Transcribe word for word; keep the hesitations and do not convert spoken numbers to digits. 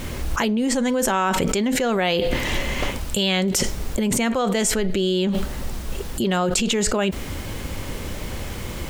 I knew something was off. It didn't feel right. And an example of this would be, you know, teachers going,